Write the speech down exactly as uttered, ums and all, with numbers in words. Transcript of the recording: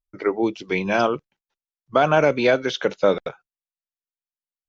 rebuig veïnal va anar aviat descartada.